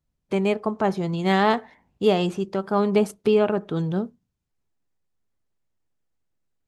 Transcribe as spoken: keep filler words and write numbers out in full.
tener compasión ni nada, y ahí sí toca un despido rotundo.